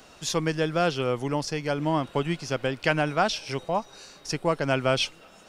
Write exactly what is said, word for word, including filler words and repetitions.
Sommet de l'élevage, vous lancez également un produit qui s'appelle Canal Vache, je crois. C'est quoi Canal Vache?